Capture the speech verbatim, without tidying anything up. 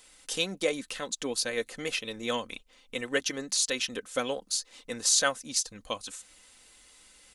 King gave Count d'Orsay a commission in the army, in a regiment stationed at Valence, in the southeastern part of